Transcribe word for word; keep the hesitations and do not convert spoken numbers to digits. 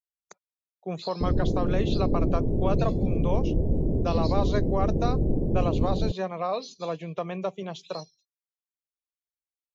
conforme al que estableix l'apartat quatre punt dos de la base quarta de les bases generals de l'Ajuntament de Finestrat.